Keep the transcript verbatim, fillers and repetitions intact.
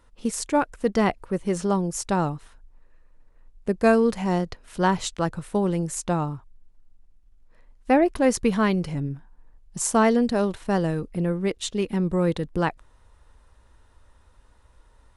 He struck the deck with his long staff. The gold head flashed like a falling star. Very close behind him, a silent old fellow in a richly embroidered black